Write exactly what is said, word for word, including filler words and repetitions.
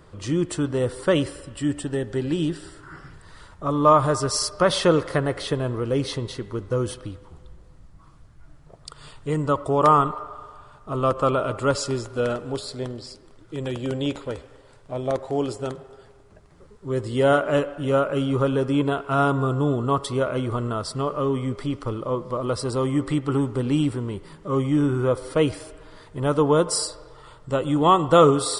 Due to their faith, due to their belief, Allah has a special connection and relationship with those people. In the Quran, Allah Ta'ala addresses the Muslims in a unique way. Allah calls them with Ya, ya ayyuhalladhina amanu, not Ya ayyuhan nas, not O you people, oh, but Allah says, O you people who believe in me, O you who have faith. In other words, that you aren't those